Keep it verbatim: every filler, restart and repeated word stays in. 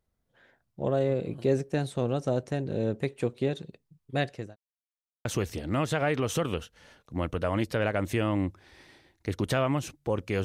Orayı gezdikten sonra zaten e, pek çok yer merkeze. A Suecia, no os hagáis los sordos, como el protagonista de la canción que escuchábamos, porque os